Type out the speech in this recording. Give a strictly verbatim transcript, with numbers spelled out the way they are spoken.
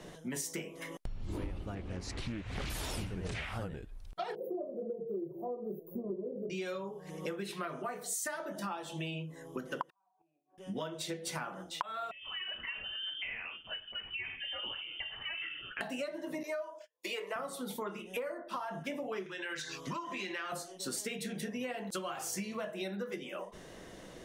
mistake. Way of life as cute, even if hunted. I wanted to make a harmless Q and A video in which my wife sabotaged me with the one chip challenge. Uh, At the end of the video, the announcements for the AirPod giveaway winners will be announced, so stay tuned to the end. So I'll see you at the end of the video.